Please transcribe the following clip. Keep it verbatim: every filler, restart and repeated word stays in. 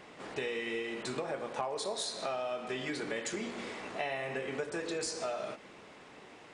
They do not have a power source. Uh, they use a battery, and the inverter just uh,